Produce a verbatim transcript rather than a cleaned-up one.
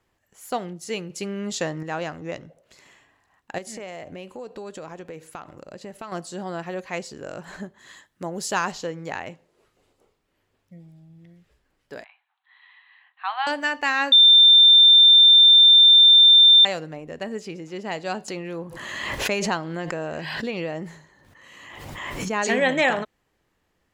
送进精神疗养院，而且没过多久他就被放了，而且放了之后呢，他就开始了谋杀生涯。嗯，对。好了，那大家还有的没的，但是其实接下来就要进入非常那个令人压力很大成人内容